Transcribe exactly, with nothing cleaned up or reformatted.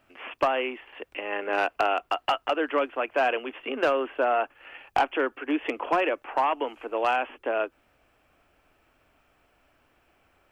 spice, and uh, uh, uh, other drugs like that. And we've seen those uh, after producing quite a problem for the last uh